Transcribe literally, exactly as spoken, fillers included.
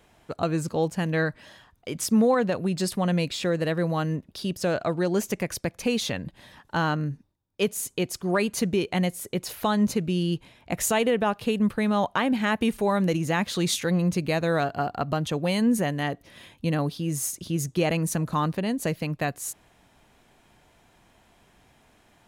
of his goaltender. It's more that we just want to make sure that everyone keeps a, a realistic expectation. Um, it's it's great to be, and it's it's fun to be excited about Cayden Primeau. I'm happy for him that he's actually stringing together a, a bunch of wins and that, you know, he's he's getting some confidence. I think that's